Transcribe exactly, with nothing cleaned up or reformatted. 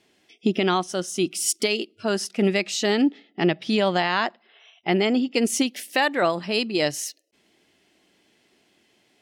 He can also seek state post-conviction and appeal that. And then he can seek federal habeas.